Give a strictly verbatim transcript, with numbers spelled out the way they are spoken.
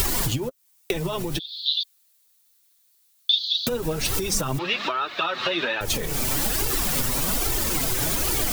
यूं કહેવા મુજબ વર્ષથી સામૂહિક બળાત્કાર થઈ રહ્યા છે।